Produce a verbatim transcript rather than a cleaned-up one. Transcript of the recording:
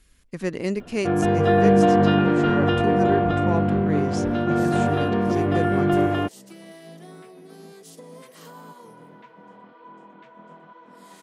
If it indicates a fixed temperature of two hundred twelve degrees, the instrument is a good one.